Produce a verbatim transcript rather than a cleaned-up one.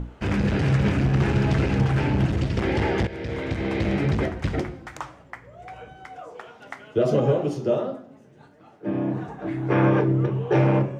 Lass mal hören, bist du da?